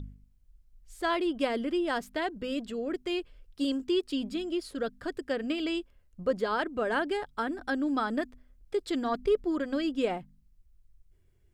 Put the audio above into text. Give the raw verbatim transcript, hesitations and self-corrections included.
साढ़ी गैलरी आस्तै बेजोड़ ते कीमती चीजें गी सुरक्खत करने लेई बजार बड़ा गै अनअनुमानत ते चनौतीपूर्ण होई गेआ ऐ।